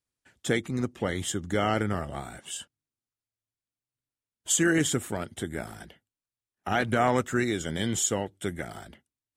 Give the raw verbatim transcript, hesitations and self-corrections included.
taking the place of God in our lives. Serious affront to God. Idolatry is an insult to God.